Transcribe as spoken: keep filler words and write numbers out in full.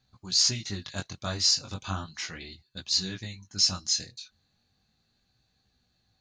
was seated at the base of a palm tree, observing the sunset.